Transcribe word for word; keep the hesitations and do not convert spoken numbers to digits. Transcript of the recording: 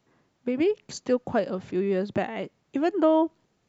maybe still quite a few years back I even though